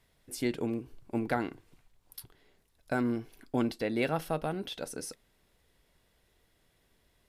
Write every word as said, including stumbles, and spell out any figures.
gezielt um, umgangen. Ähm, und der Lehrerverband, das ist